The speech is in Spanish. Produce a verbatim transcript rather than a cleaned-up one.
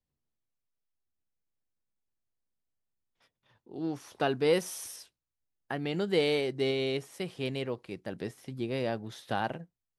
Uf, tal vez, al menos de, de ese género que tal vez se llegue a gustar.